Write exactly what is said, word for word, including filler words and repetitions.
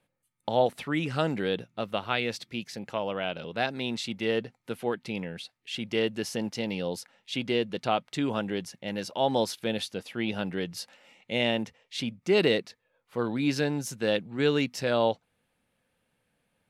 all three hundred of the highest peaks in Colorado. That means she did the fourteeners, she did the centennials, she did the top two hundreds, and has almost finished the three hundreds. And she did it for reasons that really tell